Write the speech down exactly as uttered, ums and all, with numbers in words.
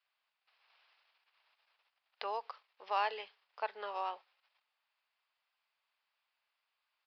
ток вали карнавал